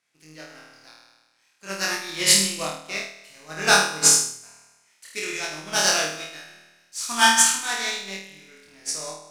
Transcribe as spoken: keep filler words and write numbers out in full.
등장을 합니다. 그런 사람이 예수님과 함께 대화를 나누고 있습니다. 특별히 우리가 너무나 잘 알고 있는 선한 사마리아인의 비유를 통해서